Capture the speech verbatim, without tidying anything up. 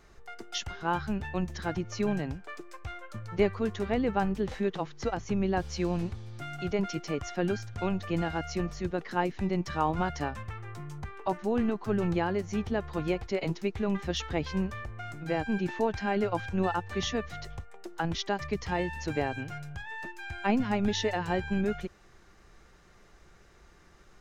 Sprachen und Traditionen. Der kulturelle Wandel führt oft zu Assimilation, Identitätsverlust und generationsübergreifenden Traumata. Obwohl nur koloniale Siedlerprojekte Entwicklung versprechen, werden die Vorteile oft nur abgeschöpft, anstatt geteilt zu werden. Einheimische erhalten Möglichkeiten.